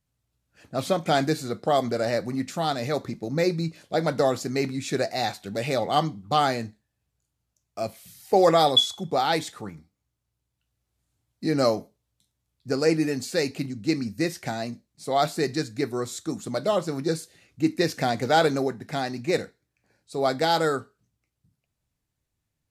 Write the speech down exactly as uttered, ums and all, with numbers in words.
Now, sometimes this is a problem that I have when you're trying to help people. Maybe, like my daughter said, maybe you should have asked her. But hell, I'm buying a four dollar scoop of ice cream. You know, the lady didn't say, can you give me this kind? So I said, just give her a scoop. So my daughter said, well, just get this kind, because I didn't know what the kind to get her. So I got her